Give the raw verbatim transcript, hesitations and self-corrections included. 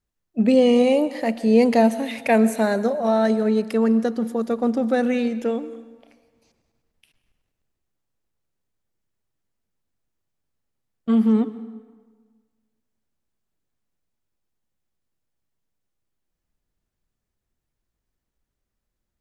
Bien, aquí en casa descansando. Ay, oye, qué bonita tu foto con tu perrito. Ujú.